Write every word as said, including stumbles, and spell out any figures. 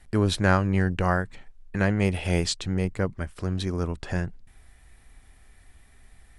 It was now near dark, and I made haste to make up my flimsy little tent.